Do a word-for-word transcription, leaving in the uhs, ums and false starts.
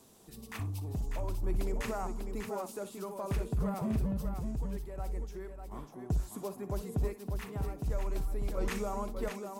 Always making me proud. Think for herself, she don't follow the crowd. Forget I can trip. Super slim, but she's thick. I don't care what they saying, but you, I don't care.